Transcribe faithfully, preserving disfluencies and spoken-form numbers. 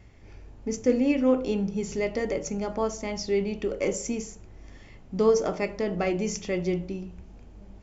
Mister Lee wrote in his letter that Singapore stands ready to assist those affected by this tragedy